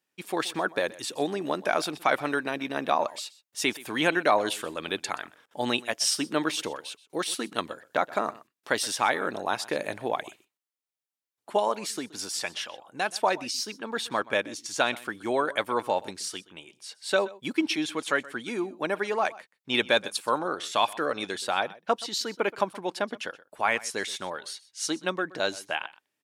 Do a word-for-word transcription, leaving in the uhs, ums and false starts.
T four Smart Bed is only one thousand five hundred ninety-nine dollars. Save three hundred dollars for a limited time, only at Sleep Number stores or sleep number dot com. Prices higher in Alaska and Hawaii. Quality sleep is essential, and that's why the Sleep Number Smart Bed is designed for your ever-evolving sleep needs. So you can choose what's right for you whenever you like. Need a bed that's firmer or softer on either side? Helps you sleep at a comfortable temperature. Quiets their snores. Sleep Number does that.